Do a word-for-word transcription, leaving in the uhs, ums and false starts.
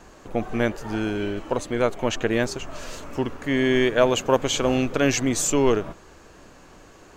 Componente de proximidade com as crianças, porque elas próprias serão um transmissor